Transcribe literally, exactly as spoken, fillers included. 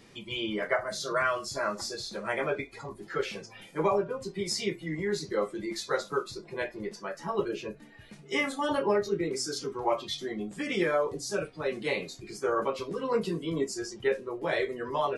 T V, I got my surround sound system, I got my big comfy cushions. And while I built a P C a few years ago for the express purpose of connecting it to my television, it was wound up largely being a system for watching streaming video instead of playing games, because there are a bunch of little inconveniences that get in the way when you're monitoring